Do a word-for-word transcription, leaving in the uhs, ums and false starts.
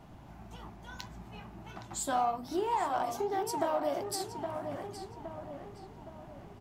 So, yeah, I think that's about it.